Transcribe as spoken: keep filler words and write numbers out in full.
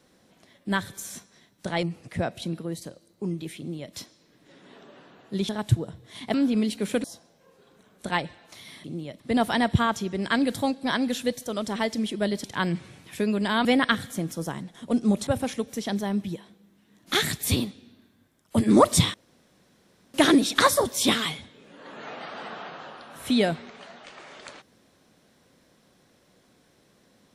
Nachts drei Körbchen Größe undefiniert. Literatur. Ähm, die Milch geschüttet. Drei. Bin auf einer Party, bin angetrunken, angeschwitzt und unterhalte mich über Literatur an. Schönen guten Abend. Wäre achtzehn zu sein. Und Mutter verschluckt sich an seinem Bier. achtzehn? Und Mutter? Gar nicht asozial. Vier.